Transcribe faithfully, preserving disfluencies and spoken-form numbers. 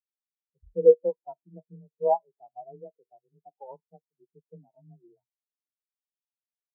Eskebeto kartilaginikoa eta baraiak eta benetako hortzak dituzten arrainak dira.